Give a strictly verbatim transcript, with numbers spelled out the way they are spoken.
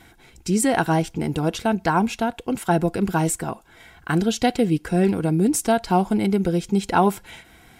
Diese erreichten in Deutschland Darmstadt und Freiburg im Breisgau. Andere Städte wie Köln oder Münster tauchen in dem Bericht nicht auf.